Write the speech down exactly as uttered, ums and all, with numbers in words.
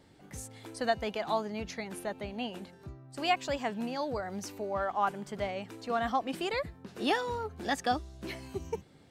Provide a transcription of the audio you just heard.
so that they get all the nutrients that they need. So we actually have mealworms for Autumn today. Do you want to help me feed her? Yo, let's go.